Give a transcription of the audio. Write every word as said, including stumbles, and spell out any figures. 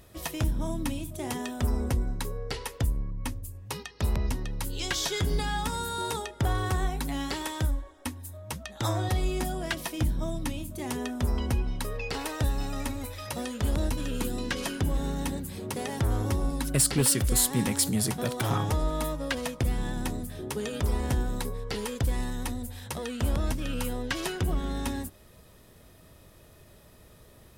if you hold me down. You should know by now, not only you if you hold me down. Ah, oh, you're the only one that holds exclusive to spin x music dot com. All the way down, way down, way down. Oh, you're the only